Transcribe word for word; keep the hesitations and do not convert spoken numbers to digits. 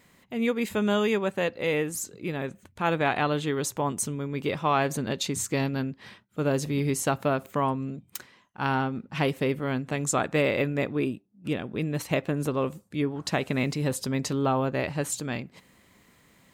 And you'll be familiar with it as, you know, part of our allergy response, and when we get hives and itchy skin, and for those of you who suffer from um, hay fever and things like that, and that we, you know, when this happens, a lot of you will take an antihistamine to lower that histamine.